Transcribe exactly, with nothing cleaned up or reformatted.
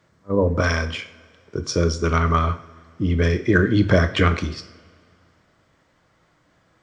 A little badge that says that I'm a eBay or E PAC junkie.